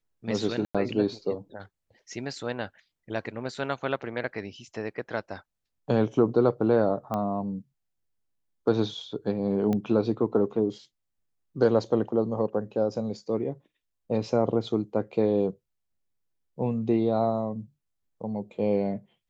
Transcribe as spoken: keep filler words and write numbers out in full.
Me No sé si suena la la has Isla visto. Siniestra. Sí me suena. La que no me suena fue la primera que dijiste. ¿De qué trata? El Club de la Pelea, am, pues es eh, un clásico, creo que es de las películas mejor rankeadas en la historia. Esa resulta que un día como que